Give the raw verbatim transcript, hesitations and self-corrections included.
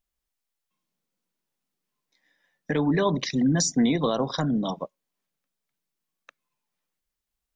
Rewleɣ deg tlemmast n yiḍ ɣer uxxam-nneɣ.